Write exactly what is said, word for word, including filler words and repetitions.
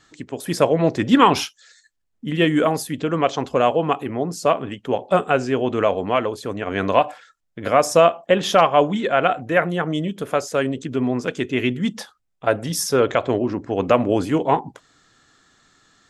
qui poursuit sa remontée. Dimanche, il y a eu ensuite le match entre la Roma et Monza, victoire un à zéro de la Roma, là aussi on y reviendra, grâce à El Shaarawy à la dernière minute face à une équipe de Monza qui était réduite à dix cartons rouges pour D'Ambrosio en